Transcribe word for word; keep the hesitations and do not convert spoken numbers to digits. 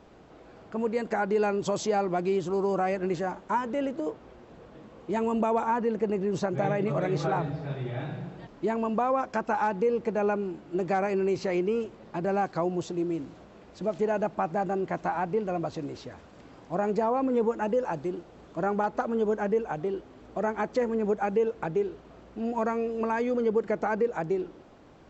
Kemudian keadilan sosial bagi seluruh rakyat Indonesia. Adil itu yang membawa adil ke negeri Nusantara ini orang Islam. Yang membawa kata adil ke dalam negara Indonesia ini adalah kaum muslimin. Sebab tidak ada padanan kata adil dalam bahasa Indonesia. Orang Jawa menyebut adil, adil. Orang Batak menyebut adil, adil. Orang Aceh menyebut adil, adil. Orang Melayu menyebut kata adil, adil.